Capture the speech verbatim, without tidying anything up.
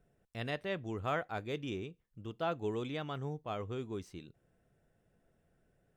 এনেতে বুঢ়াৰ আগেদিয়েই দুটা গৰলীয়া মানুহ পাৰ হৈ গৈছিল